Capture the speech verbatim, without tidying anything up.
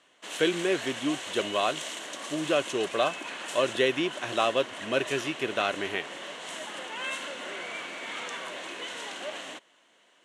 Film میں ودیوت جموال، پوجا چوپڑا اور جے دیپ اہلاوت مرکزی کردار میں ہیں۔